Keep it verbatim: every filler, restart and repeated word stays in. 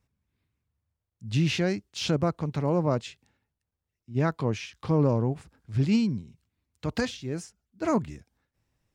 Dzisiaj trzeba kontrolować jakość kolorów w linii. To też jest drogie.